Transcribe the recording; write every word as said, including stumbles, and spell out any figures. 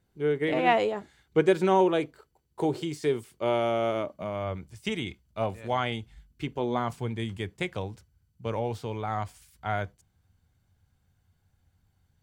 Do you agree yeah, with yeah, it? Yeah, yeah. But there's no like cohesive uh, um, theory of yeah. why people laugh when they get tickled, but also laugh at